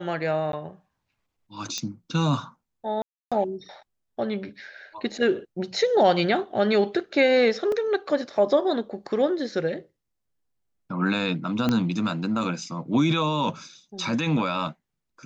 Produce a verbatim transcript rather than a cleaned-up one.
말이야. 아, 진짜? 어, 아니, 미, 아, 걔 진짜 미친 거 아니냐? 아니, 어떻게 상견례까지 다 잡아놓고 그런 짓을 해? 원래 남자는 믿으면 안 된다 그랬어. 오히려 어, 잘 된 거야.